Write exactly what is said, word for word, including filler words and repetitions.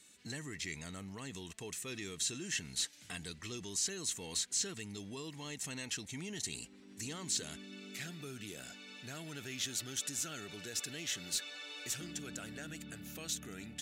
Leveraging an unrivaled portfolio of solutions and a global sales force serving the worldwide financial community, the answer, Cambodia, now one of Asia's most desirable destinations, is home to a dynamic and fast-growing